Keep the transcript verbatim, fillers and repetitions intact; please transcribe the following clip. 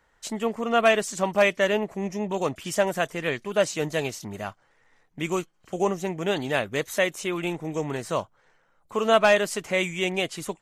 신종 코로나 바이러스 전파에 따른 공중보건 비상사태를 또다시 연장했습니다. 미국 보건후생부는 이날 웹사이트에 올린 공고문에서 코로나 바이러스 대유행의 지속